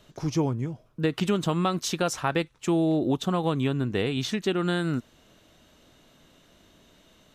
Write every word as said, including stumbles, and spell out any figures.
구조 원이요? 네, 기존 전망치가 사백조 오천억 원이었는데 이 실제로는